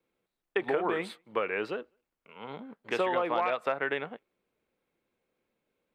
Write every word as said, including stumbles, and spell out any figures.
It could Moors, be. But is it? Mm, guess so, you're going like, to find why, out Saturday night.